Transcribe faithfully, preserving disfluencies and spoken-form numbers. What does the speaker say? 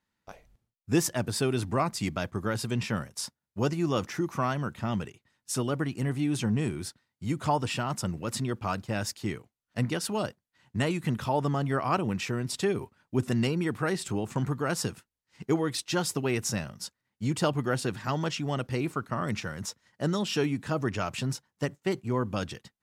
This episode is brought to you by Progressive Insurance. Whether you love true crime or comedy, celebrity interviews or news, you call the shots on what's in your podcast queue. And guess what? Now you can call them on your auto insurance too with the Name Your Price tool from Progressive. It works just the way it sounds. You tell Progressive how much you want to pay for car insurance, and they'll show you coverage options that fit your budget.